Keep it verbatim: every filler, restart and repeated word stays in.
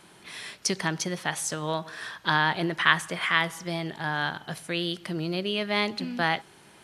to come to the festival. Uh, in the past, it has been a, a free community event, mm-hmm. but